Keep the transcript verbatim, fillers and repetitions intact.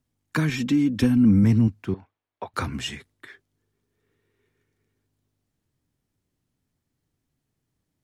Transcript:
Každý den, minutu, okamžik.